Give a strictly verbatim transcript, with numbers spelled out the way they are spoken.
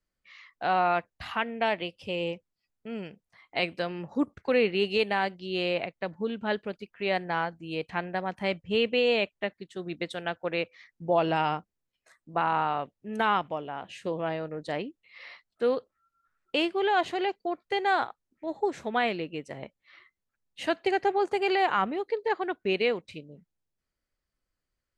আহ ঠান্ডা রেখে, হুম, একদম হুট করে রেগে না গিয়ে, একটা ভুলভাল প্রতিক্রিয়া না দিয়ে ঠান্ডা মাথায় ভেবে একটা কিছু বিবেচনা করে বলা বা না বলা সময় অনুযায়ী। তো এইগুলো আসলে করতে না বহু সময় লেগে যায়। সত্যি কথা বলতে গেলে আমিও কিন্তু এখনো পেরে উঠিনি।